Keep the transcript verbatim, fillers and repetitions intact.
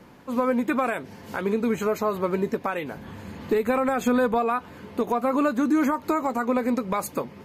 সহজভাবে নিতে পারেন, আমি কিন্তু বিষয়টা সহজভাবে নিতে পারি না। তো এই কারণে আসলে বলা, তো কথাগুলো যদিও শক্ত, কথাগুলো কিন্তু বাস্তব।